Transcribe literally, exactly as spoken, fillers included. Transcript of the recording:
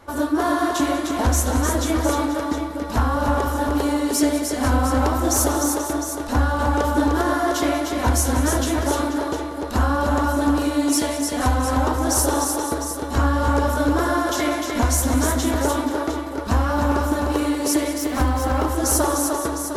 The magic, that's the magic of the power of the music, power of the song, power of the magic, that's the magic of the power of the music, power of the song, power of the magic, that's the magic of the power of the music, power of the song.